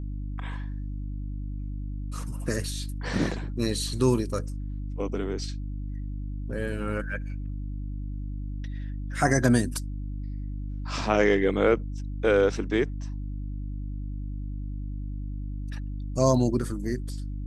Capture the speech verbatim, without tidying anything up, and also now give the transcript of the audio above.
ماشي. ماشي دوري طيب. اتفضل يا باشا. آه، حاجة جماد. حاجة جماد. آه في البيت. اه موجودة في البيت.